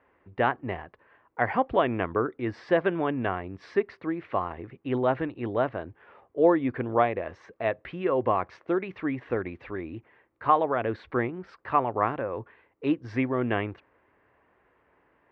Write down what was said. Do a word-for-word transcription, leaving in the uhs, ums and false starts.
dot net. Our helpline number is seven one nine, six three five, one one one one, or you can write us at P O Box thirty-three thirty-three, Colorado Springs, Colorado eight zero nine three.